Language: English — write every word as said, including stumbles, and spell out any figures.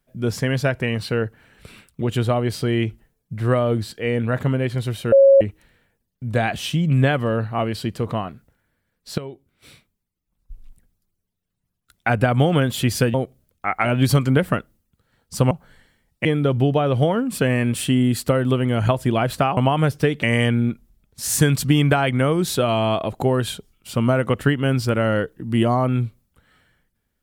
the same exact answer, which is obviously drugs and recommendations for surgery that she never obviously took on. So at that moment, she said, oh, I, I got to do something different. So in the bull by the horns, and she started living a healthy lifestyle. My mom has taken, and since being diagnosed, uh, of course, some medical treatments that are beyond